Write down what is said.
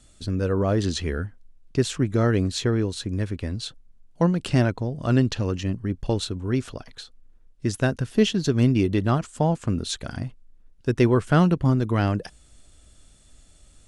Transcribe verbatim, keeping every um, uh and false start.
that arises here, disregarding serial significance, or mechanical, unintelligent, repulsive reflex, is that the fishes of India did not fall from the sky, that they were found upon the ground